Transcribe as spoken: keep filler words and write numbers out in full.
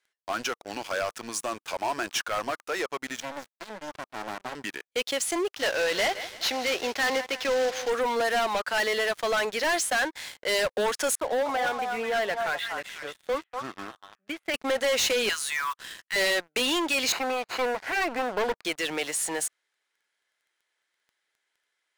Ancak onu hayatımızdan tamamen çıkarmak da yapabileceğimiz en büyük hatalardan biri. E kesinlikle öyle. Şimdi internetteki o forumlara, makalelere falan girersen e, ortası olmayan bir dünyayla karşılaşıyorsun. Hı hı. Bir sekmede şey yazıyor, e, beyin gelişimi için her gün balık yedirmelisiniz.